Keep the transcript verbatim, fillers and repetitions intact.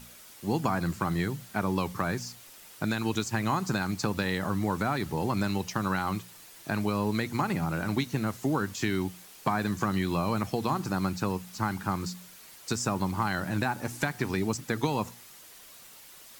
We'll buy them from you at a low price, and then we'll just hang on to them till they are more valuable, and then we'll turn around and we'll make money on it. And we can afford to buy them from you low and hold on to them until time comes to sell them higher. And that effectively was their goal of